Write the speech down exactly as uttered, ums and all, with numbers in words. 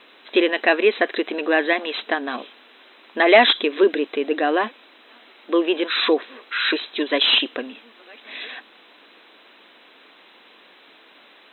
сидели на ковре с открытыми глазами и стонал. На ляжке, выбритой догола, был виден шов с шестью защипами.